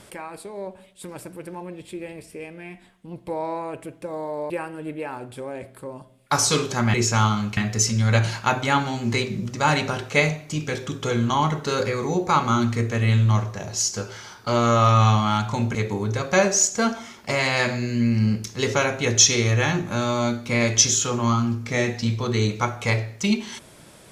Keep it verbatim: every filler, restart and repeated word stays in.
caso, insomma, se potevamo decidere insieme un po' tutto il piano di viaggio, ecco. Assolutamente, anche signore, abbiamo dei vari parchetti per tutto il nord Europa ma anche per il nord-est, uh, compre Budapest. Ehm, le farà piacere uh, che ci sono anche tipo dei pacchetti